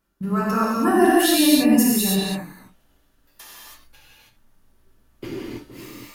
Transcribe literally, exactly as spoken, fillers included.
Była to nader przyjemna niespodzianka.